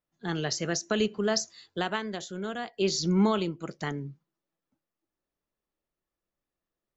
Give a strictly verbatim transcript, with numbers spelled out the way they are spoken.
En les seves pel·lícules, la banda sonora és molt important.